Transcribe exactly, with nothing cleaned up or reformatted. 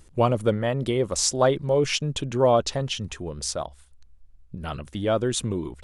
One of the men gave a slight motion to draw attention to himself. None of the others moved.